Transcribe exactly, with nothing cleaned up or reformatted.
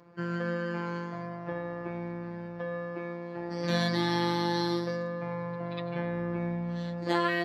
Na, na, na,